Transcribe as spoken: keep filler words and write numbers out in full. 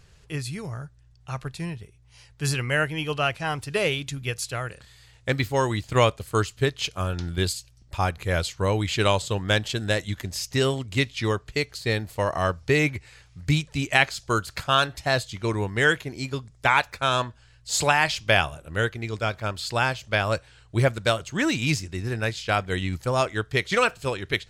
is your opportunity. Visit American Eagle dot com today to get started. And before we throw out the first pitch on this podcast row, we should also mention that you can still get your picks in for our big Beat the Experts contest. You go to American Eagle dot com slash ballot. American Eagle dot com slash ballot. We have the ballots really easy. They did a nice job there. You fill out your picks. You don't have to fill out your picks.